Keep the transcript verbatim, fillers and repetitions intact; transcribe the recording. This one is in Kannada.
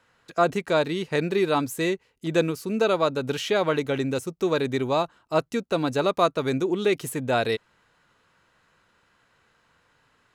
ಅಧಿಕಾರಿ ಹೆನ್ರಿ ರಾಮ್ಸೆ ಇದನ್ನು ಸುಂದರವಾದ ದೃಶ್ಯಾವಳಿಗಳಿಂದ ಸುತ್ತುವರೆದಿರುವ ಅತ್ಯುತ್ತಮ ಜಲಪಾತವೆಂದು ಉಲ್ಲೇಖಿಸಿದ್ದಾರೆ.